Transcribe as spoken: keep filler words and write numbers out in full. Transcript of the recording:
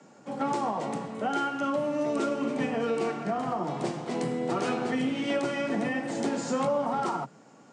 And I know it'll never come. And the feeling hits me so hard.